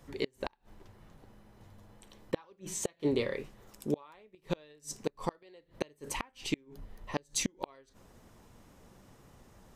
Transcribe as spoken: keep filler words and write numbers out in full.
is that? That would be secondary. Why? Because the carbon that it's attached to has two R's.